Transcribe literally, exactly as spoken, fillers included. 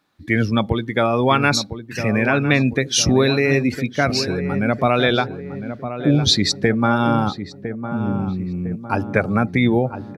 tienes una política de aduanas, una política generalmente de aduanas, suele edificarse suele de manera paralela, de manera paralela un sistema, un sistema um, alternativo